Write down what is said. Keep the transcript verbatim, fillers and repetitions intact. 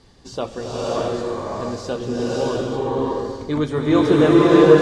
suffering and the substance of glory. It was revealed to them